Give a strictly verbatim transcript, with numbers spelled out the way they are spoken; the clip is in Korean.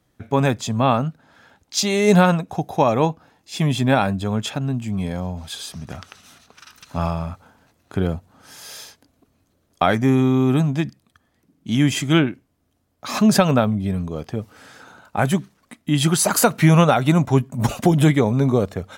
뻔했지만 진한 코코아로 심신의 안정을 찾는 중이에요. 하셨습니다. 아, 그래요. 아이들은 근데 이유식을 항상 남기는 것 같아요. 아주 이유식을 싹싹 비우는 아기는 보, 본 적이 없는 것 같아요.